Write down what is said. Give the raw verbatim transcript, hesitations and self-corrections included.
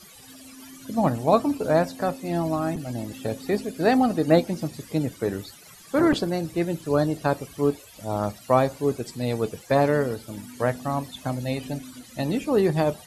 Good morning, welcome to Ask Coffee Online. My name is Chef Caesar. Today I'm going to be making some zucchini fritters. Fritter is a name given to any type of food, uh, fried food that's made with a batter or some breadcrumbs combination. And usually you have